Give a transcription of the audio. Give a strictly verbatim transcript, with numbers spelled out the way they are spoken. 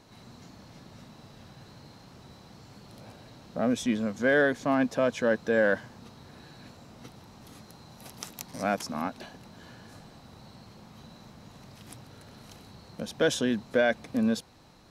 I'm just using a very fine touch right there. Well, that's not. Especially back in this